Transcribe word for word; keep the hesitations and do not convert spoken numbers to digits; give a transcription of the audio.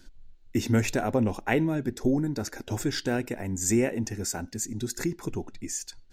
Ich möchte aber noch einmal betonen, dass Kartoffelstärke ein sehr interessantes Industrieprodukt ist.